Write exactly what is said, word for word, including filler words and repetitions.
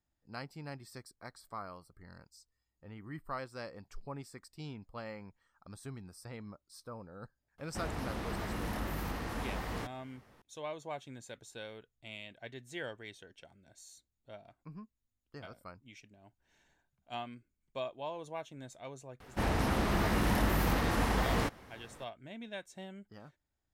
nineteen ninety-six X-Files appearance, and he reprised that in twenty sixteen playing, I'm assuming, the same stoner. And aside from that, yeah. Um. So I was watching this episode, and I did zero research on this. Uh, mm-hmm. Yeah, uh, that's fine. You should know. Um. But while I was watching this, I was like, is that... I just thought maybe that's him. Yeah.